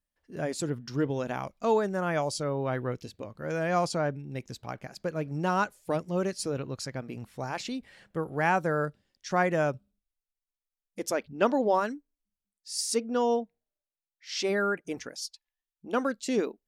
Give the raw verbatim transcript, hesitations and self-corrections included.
I sort of dribble it out. Oh, and then I also, I wrote this book, or I also, I make this podcast, but like not front load it so that it looks like I'm being flashy, but rather try to, it's like number one, signal shared interest. Number two,